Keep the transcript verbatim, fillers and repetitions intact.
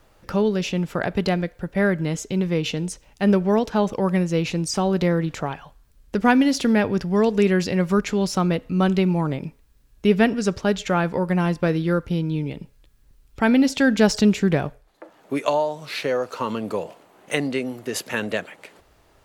Coalition for Epidemic Preparedness Innovations, and the World Health Organization's Solidarity Trial. The Prime Minister met with world leaders in a virtual summit Monday morning. The event was a pledge drive organized by the European Union. Prime Minister Justin Trudeau. We all share a common goal, ending this pandemic.